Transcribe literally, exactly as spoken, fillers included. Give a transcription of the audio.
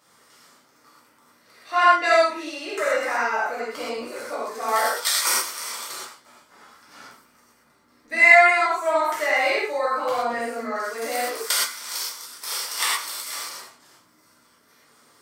Hondo P for the, uh, for the Kings of Kopitar. Variant Francais for Columbus and Merkley.